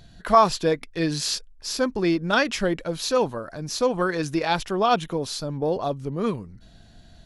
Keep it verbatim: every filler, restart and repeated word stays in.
Caustic is simply nitrate of silver, and silver is the astrological symbol of the moon.